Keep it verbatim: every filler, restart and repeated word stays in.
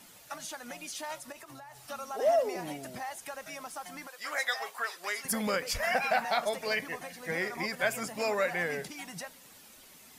I'm just trying to make these tracks, make them last. Got a lot ahead of me. I hate the past. Gotta be in my side to me, but you hang out with Crip way too much. I don't blame you. He, that's his flow right there.